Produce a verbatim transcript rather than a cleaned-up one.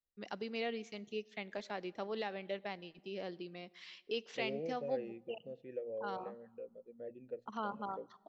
मैं- अभी मेरा रिसेंटली एक फ्रेंड का शादी था, वो लैवेंडर पहनी थी हल्दी में। एक फ्रेंड ओ था वो, भाई कितना सही लगा होगा हाँ लेवेंडर, मैं तो इमेजिन कर सकता हाँ हूँ हाँ। मतलब।